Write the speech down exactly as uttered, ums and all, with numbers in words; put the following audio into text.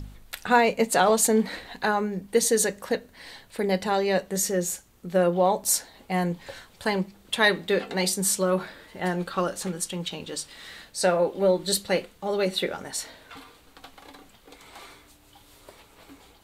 Hi, it's Allison. Um, this is a clip for Natalia. This is the waltz, and playing, try to do it nice and slow and call it some of the string changes. So we'll just play all the way through on this.